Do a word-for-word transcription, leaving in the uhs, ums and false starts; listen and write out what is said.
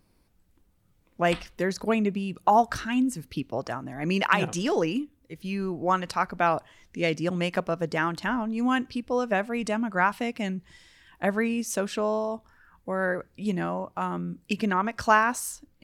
Like, there's going to be all kinds of people down there. I mean, yeah. ideally, if you want to talk about the ideal makeup of a downtown, you want people of every demographic and every social or, you know, um, economic class